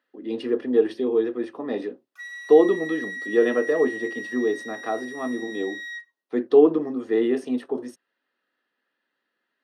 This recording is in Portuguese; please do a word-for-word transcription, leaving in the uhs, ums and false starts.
A gente vê primeiro de terror e depois de comédia. Todo mundo junto. E eu lembro até hoje, o dia que a gente viu esse na casa de um amigo meu. Foi todo mundo ver e assim, a gente ficou viciado.